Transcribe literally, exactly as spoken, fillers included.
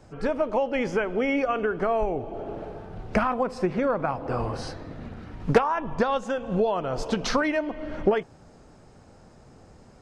Difficulties that we undergo, God wants to hear about those. God doesn't want us to treat Him like